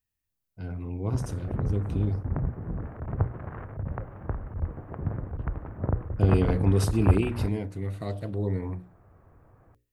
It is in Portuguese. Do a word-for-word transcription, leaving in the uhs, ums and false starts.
É, não gosta, vai fazer o quê? Também vai com doce de leite, né? Tu vai falar que é boa mesmo.